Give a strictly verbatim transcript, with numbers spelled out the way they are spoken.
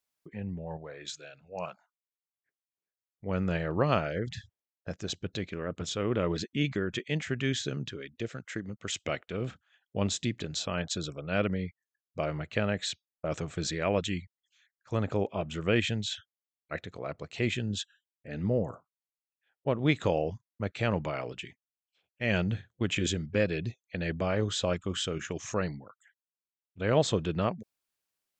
in more ways than one. When they arrived at this particular episode, I was eager to introduce them to a different treatment perspective, one steeped in sciences of anatomy, biomechanics, pathophysiology, clinical observations, practical applications, and more, what we call mechanobiology, and which is embedded in a biopsychosocial framework. They also did not